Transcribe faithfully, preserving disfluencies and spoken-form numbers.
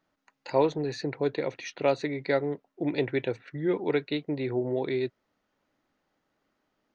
Tausende sind heute auf die Straße gegangen, um entweder für oder gegen die Homo-Ehe